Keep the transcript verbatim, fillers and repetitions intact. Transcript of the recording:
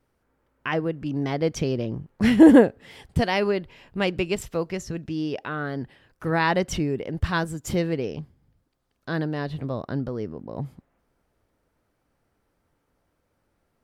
I would be meditating, that I would, my biggest focus would be on gratitude and positivity. Unimaginable, unbelievable.